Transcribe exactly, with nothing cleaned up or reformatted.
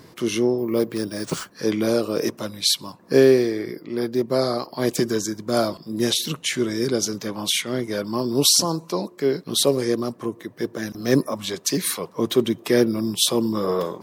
toujours leur bien-être et leur épanouissement. Et les débats ont été des débats bien structurés, les interventions également. Nous sentons que nous sommes vraiment préoccupés par un même objectif autour duquel nous nous sommes euh,